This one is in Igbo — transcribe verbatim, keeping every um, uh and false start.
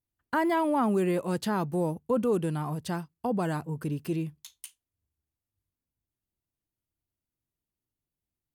Anyanwụ a nwere ọcha abụọ, odo odo na ọcha, ọ gbara okirikiri.